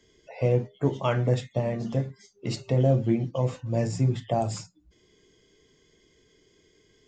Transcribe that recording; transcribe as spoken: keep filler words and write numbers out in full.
help to understand the stellar wind of massive stars.